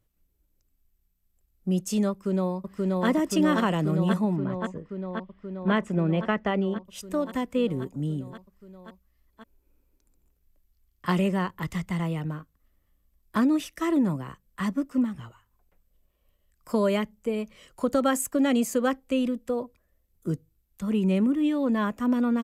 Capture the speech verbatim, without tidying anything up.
道のくの足立ヶ原の二本松、松の根方に人立てるみゆ。あれがあたたら山、あの光るのが阿武隈川。こうやって言葉少なに座っていると、うっとり眠るような頭の中